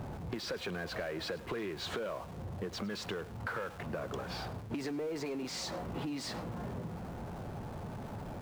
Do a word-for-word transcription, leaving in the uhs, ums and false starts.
He's such a nice guy. He said, please, Phil, it's Mister Kirk Douglas. He's amazing, and he's... he's...